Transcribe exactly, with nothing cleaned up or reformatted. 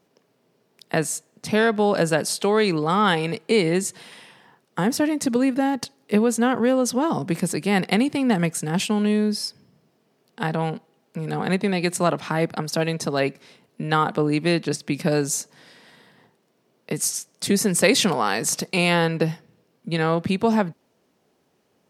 As terrible as that storyline is, I'm starting to believe that it was not real as well. Because again, anything that makes national news, I don't, you know, anything that gets a lot of hype, I'm starting to like not believe it just because it's too sensationalized. And, you know, people have